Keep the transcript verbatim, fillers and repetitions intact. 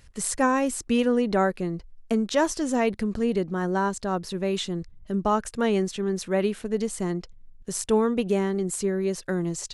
The sky speedily darkened, and just as I had completed my last observation and boxed my instruments ready for the descent, the storm began in serious earnest.